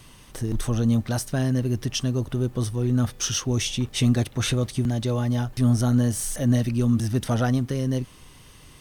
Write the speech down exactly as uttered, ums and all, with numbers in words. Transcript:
utworzeniem klastwa energetycznego, który pozwoli nam w przyszłości sięgać po środki na działania związane z energią, z wytwarzaniem tej energii.